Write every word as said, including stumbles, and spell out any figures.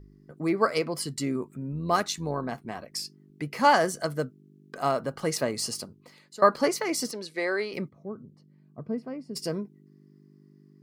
we were able to do much more mathematics because of the uh, the place value system. So our place value system is very important. Our place value system